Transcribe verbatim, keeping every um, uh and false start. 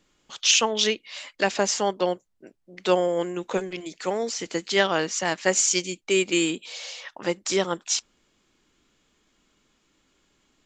changer la façon dont, dont nous communiquons, c'est-à-dire euh, ça a facilité les, on va dire un petit